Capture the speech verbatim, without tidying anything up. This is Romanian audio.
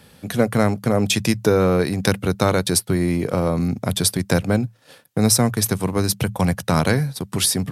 când, când, am, când am citit uh, interpretarea acestui, uh, acestui termen, mi-am dat seama că este vorba despre conectare sau pur și simplu